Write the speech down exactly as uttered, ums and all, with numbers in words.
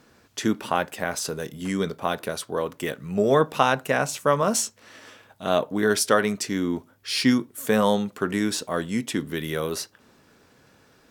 to podcasts so that you in the podcast world get more podcasts from us. Uh, we are starting to shoot, film, produce our YouTube videos